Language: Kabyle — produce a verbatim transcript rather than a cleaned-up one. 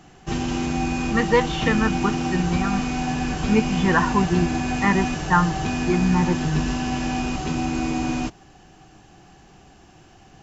Mazal ccama n wass-nni mi tejreḥ ul-iw ar ass-a yal mi ara d-nens.